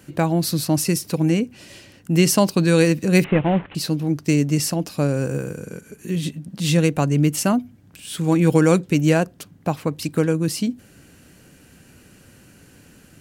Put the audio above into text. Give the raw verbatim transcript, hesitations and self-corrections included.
Les parents sont censés se tourner. Des centres de ré- référence qui sont donc des, des centres euh, g- gérés par des médecins, souvent urologues, pédiatres, parfois psychologues aussi.